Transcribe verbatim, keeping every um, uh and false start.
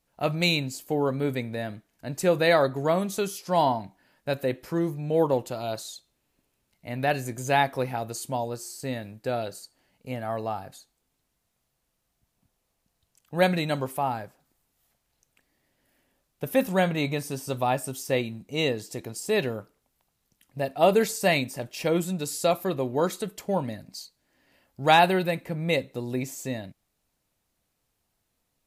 of means for removing them, until they are grown so strong that they prove mortal to us. And that is exactly how the smallest sin does in our lives. Remedy number five. The fifth remedy against this device of Satan is to consider that other saints have chosen to suffer the worst of torments rather than commit the least sin.